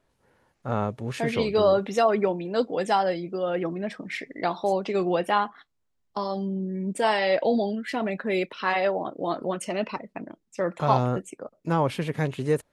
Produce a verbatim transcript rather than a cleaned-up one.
呃，不是它是一个首都。比较有名的国家的一个有名的城市。然后这个国家，嗯，在欧盟上面可以排往往往前面排，反正就是 top 的呃，几个。那我试试看，直接